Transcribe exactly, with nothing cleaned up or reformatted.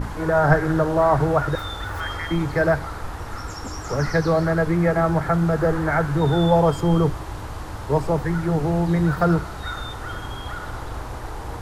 لا إله إلا الله وحده لا شريك له وأشهد أن نبينا محمدا عبده ورسوله وصفيه من خلقه